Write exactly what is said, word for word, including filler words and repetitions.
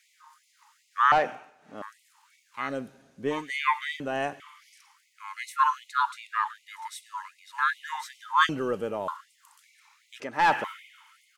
right? Uh, kind of been there, done that. Uh, that's what I want to talk to you about a little bit this morning, is not losing the wonder of it all. It can happen.